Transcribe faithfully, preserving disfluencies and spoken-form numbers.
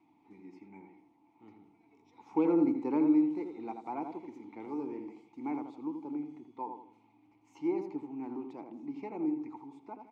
de diecinueve. Uh-huh. Fueron literalmente el aparato que se encargó de legitimar absolutamente todo. Si es que fue una lucha ligeramente justa,